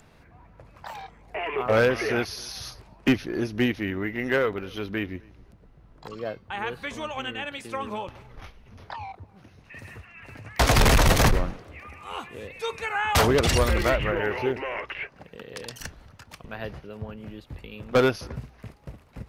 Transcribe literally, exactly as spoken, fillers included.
Uh, it's, it's, beef, it's beefy. We can go, but it's just beefy. We got I have visual on an enemy two. stronghold. Yeah. Oh, we got this one in the back right here too. Yeah. I'm gonna head to the one you just pinged. But it's